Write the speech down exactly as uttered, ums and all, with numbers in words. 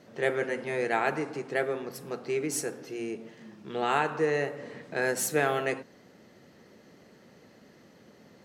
Treba na njoj raditi, treba motivisati mlade, sve one